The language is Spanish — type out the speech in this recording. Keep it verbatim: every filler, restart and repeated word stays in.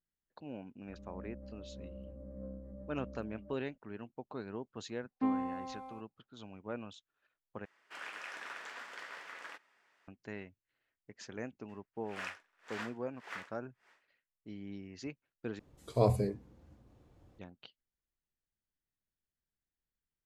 como mis favoritos y bueno, también podría incluir un poco de grupos, ¿cierto? Eh, hay ciertos grupos que son muy buenos, por ejemplo, excelente, un grupo pues muy bueno como tal y sí, pero sí, Coughing. Yankee.